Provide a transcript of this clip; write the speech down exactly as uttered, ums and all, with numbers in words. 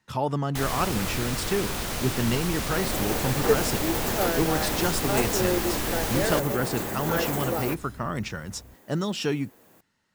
Call them on your auto insurance too with the Name Your Price tool from Progressive. It works just the way it sounds. You tell Progressive how much you want to pay for car insurance, and they'll show you